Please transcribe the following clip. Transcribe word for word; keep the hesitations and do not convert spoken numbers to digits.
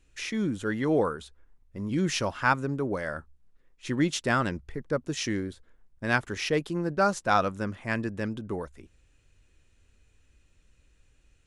Shoes are yours, and you shall have them to wear." She reached down and picked up the shoes, and after shaking the dust out of them, handed them to Dorothy.